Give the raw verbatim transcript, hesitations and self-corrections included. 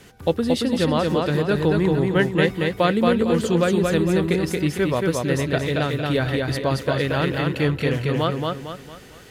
Opposition जमात मुत्तहिदा कौमी movement ने parliament और सूबाई असेंबलियों के इस्तीफे वापस लेने का ऐलान किया है। इस बात का ऐलान एम क्यू एम के रहनुमा